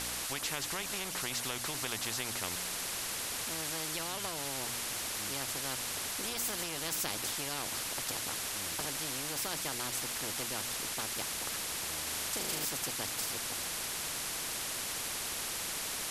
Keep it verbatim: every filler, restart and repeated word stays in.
which has greatly increased local villages' income. 呃，有路也是个历史里的山体啊，我觉得这个地有少讲那是狗的了体大变化，这就是这个地方。